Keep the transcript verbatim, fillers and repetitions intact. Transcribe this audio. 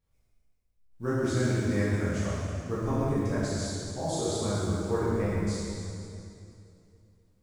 Representative Dan Crenshaw, Republican, Texas, also slammed the reported payments.